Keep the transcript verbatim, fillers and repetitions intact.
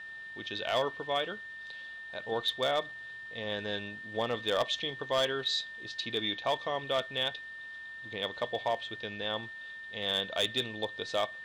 which is our provider at OryxWeb, and then one of their upstream providers is T W Telecom dot net. You can have a couple hops within them, and I didn't look this up.